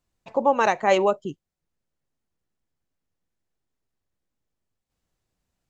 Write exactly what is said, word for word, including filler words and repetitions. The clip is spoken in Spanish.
Es como Maracaibo aquí.